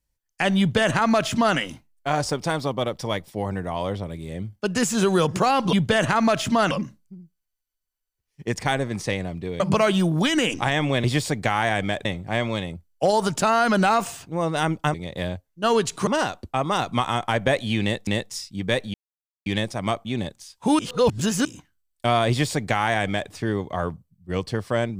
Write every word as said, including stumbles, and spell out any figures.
And you bet how much money? Uh, sometimes I'll bet up to like four hundred dollars on a game. But this is a real problem. You bet how much money? It's kind of insane I'm doing. But are you winning? I am winning. He's just a guy I met. I am winning. All the time, enough? Well, I'm, I'm it, yeah. No, it's cr- I'm up. I'm up. My, I, I bet unit, units. You bet units. I'm up units. Who is this? Uh, he's just a guy I met through our realtor friend.